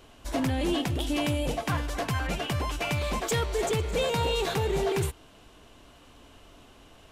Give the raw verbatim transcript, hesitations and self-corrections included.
नहीं खे जब जब